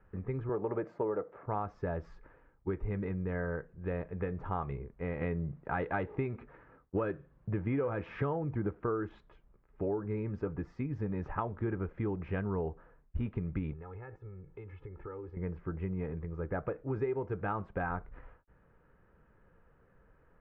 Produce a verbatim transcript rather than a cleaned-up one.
and things were a little bit slower to process with him in there than, than Tommy. And I, I think what DeVito has shown through the first four games of the season is how good of a field general he can be. Now, he had some interesting throws against Virginia and things like that, but was able to bounce back.